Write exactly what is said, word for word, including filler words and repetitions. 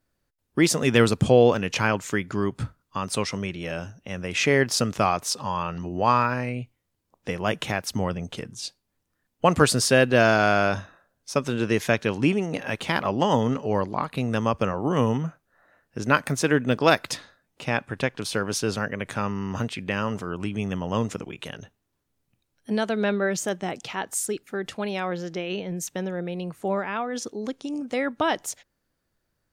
Recently, there was a poll in a child-free group on social media, and they shared some thoughts on why they like cats more than kids. One person said uh, something to the effect of leaving a cat alone or locking them up in a room is not considered neglect. Cat protective services aren't going to come hunt you down for leaving them alone for the weekend. Another member said that cats sleep for twenty hours a day and spend the remaining four hours licking their butts.